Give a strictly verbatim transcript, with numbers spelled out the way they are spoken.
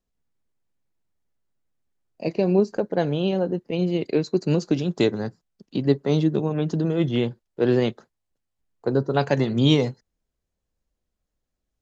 É que a música, pra mim, ela depende. Eu escuto música o dia inteiro, né? E depende do momento do meu dia. Por exemplo, quando eu tô na academia.